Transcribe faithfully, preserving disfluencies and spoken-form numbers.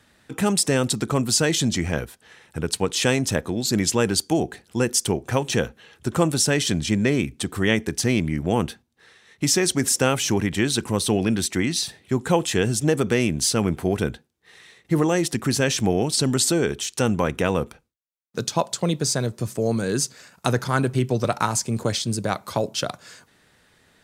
It comes down to the conversations you have, and it's what Shane tackles in his latest book, Let's Talk Culture, the conversations you need to create the team you want. He says with staff shortages across all industries, your culture has never been so important. He relays to Chris Ashmore some research done by Gallup. The top twenty percent of performers are the kind of people that are asking questions about culture.